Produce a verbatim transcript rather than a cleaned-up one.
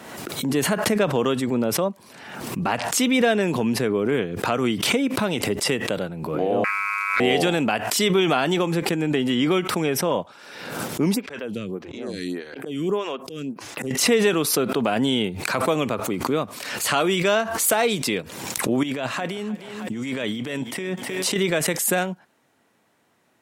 이제 사태가 벌어지고 나서 맛집이라는 검색어를 바로 이 K팡이 대체했다라는 거예요. 오. 예전엔 맛집을 많이 검색했는데 이제 이걸 통해서 음식 배달도 하거든요. 예, 예. 그러니까 이런 어떤 대체제로서 또 많이 각광을 받고 있고요. 사 위가 사이즈, 오 위가 할인, 육 위가 이벤트, 칠 위가 색상,